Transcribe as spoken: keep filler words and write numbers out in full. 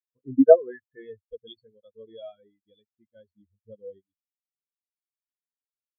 Invitato este specialista en oratoria y dialéctica, es licenciado en